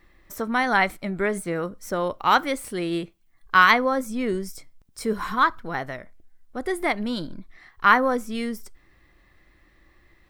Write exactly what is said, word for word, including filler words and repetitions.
of my life in Brazil, so obviously I was used to hot weather. What does that mean? I was used